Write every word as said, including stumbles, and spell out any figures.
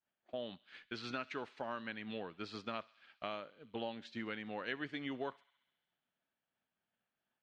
home. This is not your farm anymore. This is not uh, belongs to you anymore. Everything you work